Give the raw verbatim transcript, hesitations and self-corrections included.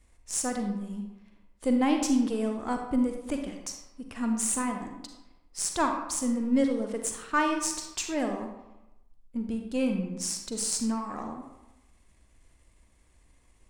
Suddenly, the nightingale up in the thicket becomes silent, stops in the middle of its highest trill, and begins to snarl.